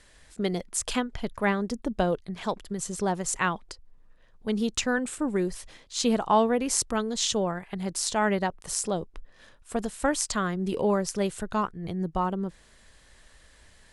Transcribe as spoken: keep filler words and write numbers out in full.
minutes, Kemp had grounded the boat and helped Missus Levis out. When he turned for Ruth, she had already sprung ashore and had started up the slope. For the first time, the oars lay forgotten in the bottom of